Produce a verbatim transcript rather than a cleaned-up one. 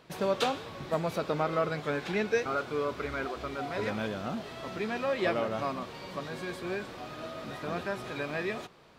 Este botón, vamos a tomar la orden con el cliente. Ahora tú oprime el botón del medio. El de medio, ¿no? Oprímelo y habla. No, no, con ese subes, te bajas, el de medio.